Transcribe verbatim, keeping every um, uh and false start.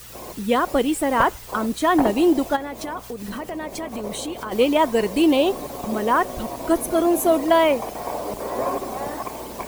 या परिसरात आमच्या नवीन दुकानाच्या उद्घाटनाच्या दिवशी आलेल्या गर्दीने मला थक्कच करून सोडलंय.